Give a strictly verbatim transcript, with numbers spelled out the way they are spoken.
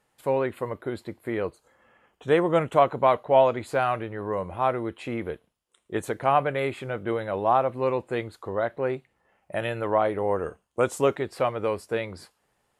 Foley from Acoustic Fields. Today we're going to talk about quality sound in your room, how to achieve it. It's a combination of doing a lot of little things correctly and in the right order. Let's look at some of those things